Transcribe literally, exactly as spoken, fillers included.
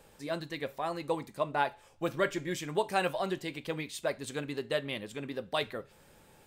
The Undertaker finally going to come back with retribution. And what kind of Undertaker can we expect? Is it going to be the dead man? Is it going to be the biker?